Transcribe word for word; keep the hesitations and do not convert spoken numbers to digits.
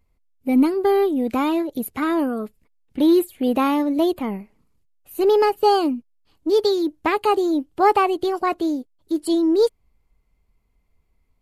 The number you dial is power off. Please redial later. すみません。你的巴卡的拨打的电话的已经密。